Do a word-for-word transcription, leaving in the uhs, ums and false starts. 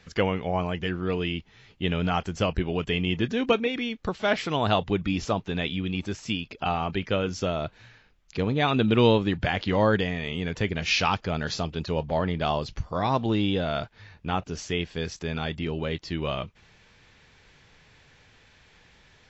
what's going on. Like they really, you know, not to tell people what they need to do, but maybe professional help would be something that you would need to seek uh, because uh, going out in the middle of your backyard and, you know, taking a shotgun or something to a Barney doll is probably uh, not the safest and ideal way to uh,